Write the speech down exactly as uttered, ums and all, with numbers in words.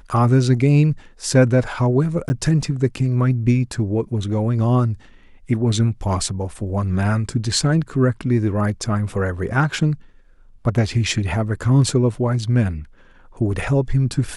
Others again said that however attentive the king might be to what was going on, it was impossible for one man to decide correctly the right time for every action, but that he should have a council of wise men who would help him to